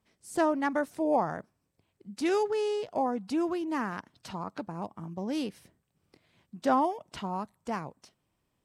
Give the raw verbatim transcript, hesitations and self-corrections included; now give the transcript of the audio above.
So number four, do we or do we not talk about unbelief? Don't talk doubt.